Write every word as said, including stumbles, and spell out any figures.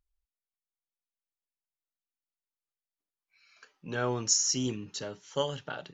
No one seemed to have thought about it.